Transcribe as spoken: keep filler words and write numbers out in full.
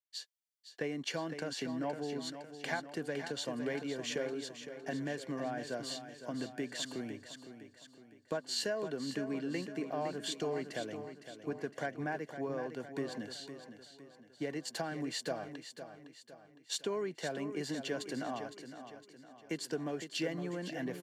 They enchant us in novels, captivate us on radio shows, and mesmerize us on the big screen. But seldom do we link the art of storytelling with the pragmatic world of business. Yet it's time we start. Storytelling isn't just an art. It's the most genuine and effective